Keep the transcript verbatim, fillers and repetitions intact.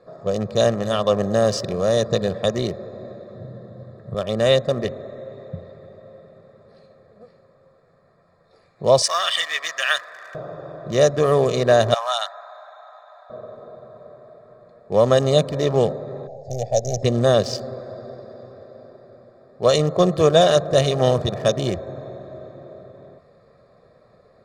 وإن كان من أعظم الناس رواية للحديث وعناية به. وصاحب بدعة يدعو إلى هواه. ومن يكذب في حديث الناس، وإن كنت لا أتهمه في الحديث